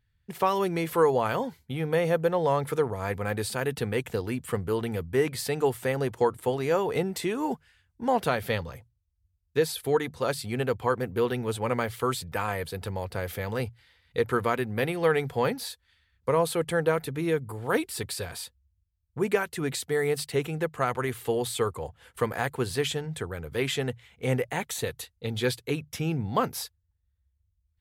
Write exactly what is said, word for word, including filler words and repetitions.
Following me for a while, you may have been along for the ride when I decided to make the leap from building a big single-family portfolio into multifamily. This forty-plus unit apartment building was one of my first dives into multifamily. It provided many learning points, but also turned out to be a great success. We got to experience taking the property full circle, from acquisition to renovation and exit in just eighteen months.